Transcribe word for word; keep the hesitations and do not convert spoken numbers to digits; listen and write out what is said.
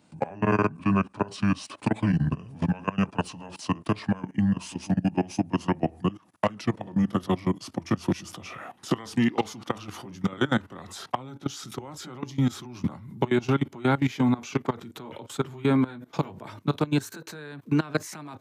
ale rynek pracy jest trochę inny. Wymagania pracodawcy też mają inne w stosunku do osób bezrobotnych, a i trzeba pamiętać, że społeczeństwo się starzeje. Coraz mniej osób także wchodzi na rynek pracy, ale też sytuacja rodzin jest różna, bo jeżeli pojawi się na przykład, i to obserwujemy, choroba, no to niestety nawet sama